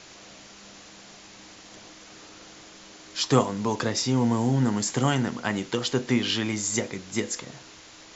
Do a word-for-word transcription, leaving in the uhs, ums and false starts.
что он был красивым и умным и стройным а не то что ты железяка детская